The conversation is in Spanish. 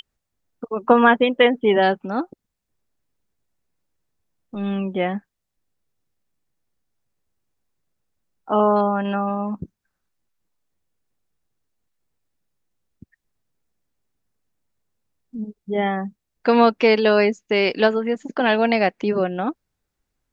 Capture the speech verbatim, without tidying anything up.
Como con más intensidad, ¿no? Mm, ya. Oh, no. Ya. Como que lo, este, lo asociaste con algo negativo, ¿no?